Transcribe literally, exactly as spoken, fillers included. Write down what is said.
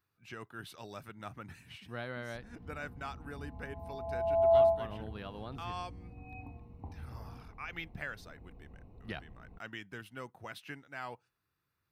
Joker's eleven nominations. Right, right, right. That I've not really paid full attention to Best Picture. On all the other ones? Um, I mean, Parasite would be, would yeah. be mine. I mean, there's no question. Now,